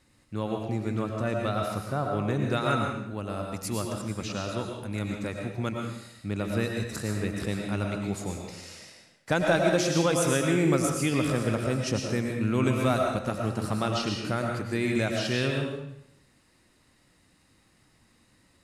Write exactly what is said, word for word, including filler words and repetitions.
נועה רוקני ונועה טייב בהפקה, רונן דהן הוא על הביצוע הטכני בשעה הזו, אני עמיתי פוקמן מלווה אתכם ואתכן על המיקרופון. כאן תאגיד השידור הישראלי מזכיר לכם ולכן שאתם לא לבד, פתחנו את החמ"ל של כאן כדי לאפשר